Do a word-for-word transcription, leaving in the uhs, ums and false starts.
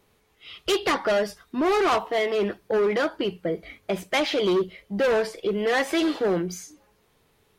It occurs more often in older people, especially those in nursing homes.